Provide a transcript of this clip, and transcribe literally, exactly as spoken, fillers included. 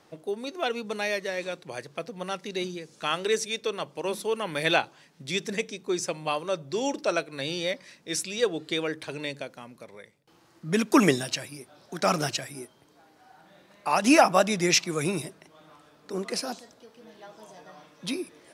उनको उम्मीदवार भी बनाया जाएगा। तो भाजपा तो बनाती रही है, कांग्रेस की तो ना पुरुष हो ना महिला जीतने की कोई संभावना दूर तलक नहीं है, इसलिए वो केवल ठगने का काम कर रहे हैं। बिल्कुल मिलना चाहिए, उतारना चाहिए। आधी आबादी देश की वही है, तो उनके साथ जी